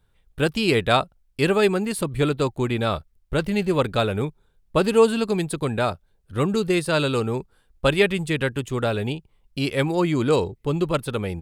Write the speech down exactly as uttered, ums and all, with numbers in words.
ప్రతి ఏటా ఇరవై మంది సభ్యులతో కూడిన ప్రతినిధి వర్గాలను పది రోజులకు మించకుండా రెండు దేశాలలోనూ పర్యటించేటట్టు చూడాలని ఈ ఎంఒయులో పొందుపరచడమైంది.